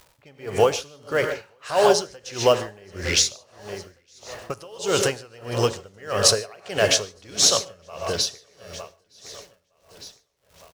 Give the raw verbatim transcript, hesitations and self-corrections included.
You can be a voice for them. Great. How is it that you love your neighbors yourself? But those are the things I think we look at the mirror and say, I can actually do something about this here.